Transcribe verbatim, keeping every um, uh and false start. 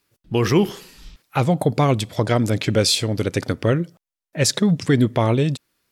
Bonjour. Avant qu'on parle du programme d'incubation de la Technopole, est-ce que vous pouvez nous parler